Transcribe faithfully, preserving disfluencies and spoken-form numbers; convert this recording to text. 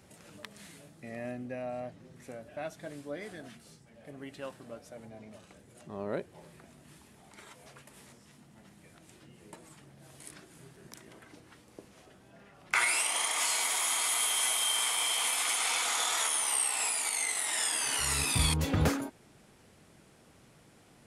And uh, it's a fast cutting blade, and it's going to retail for about seven ninety-nine. All right.